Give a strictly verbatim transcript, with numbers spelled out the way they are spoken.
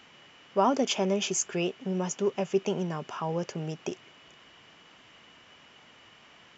while the challenge is great we must do everything in our power to meet it